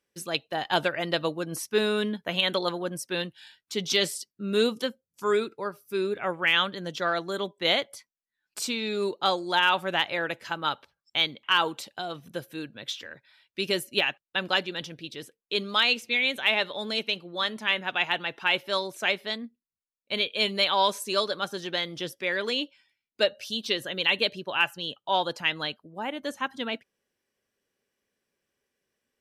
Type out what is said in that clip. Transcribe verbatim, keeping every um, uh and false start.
like the other end of a wooden spoon, the handle of a wooden spoon, to just move the fruit or food around in the jar a little bit to allow for that air to come up and out of the food mixture. Because, yeah, I'm glad you mentioned peaches. In my experience, I have only, I think, one time have I had my pie fill siphon, and it and they all sealed. It must have been just barely. But peaches, I mean, I get people ask me all the time, like, why did this happen to my peaches?